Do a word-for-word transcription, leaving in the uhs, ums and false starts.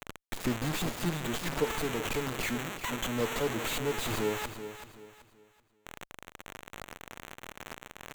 C'est difficile de supporter la canicule quand on n'a pas de climatiseur.